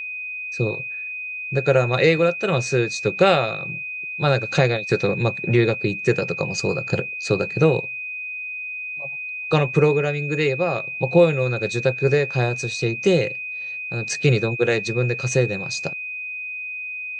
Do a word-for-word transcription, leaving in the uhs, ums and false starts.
そう。だから、まあ、英語だったら、まあ、数値とか、まあ、なんか海外の人と、まあ、留学行ってたとかもそうだから、そうだけど、まあ他のプログラミングで言えば、まあ、こういうのをなんか受託で開発していて、あの月にどんぐらい自分で稼いでました。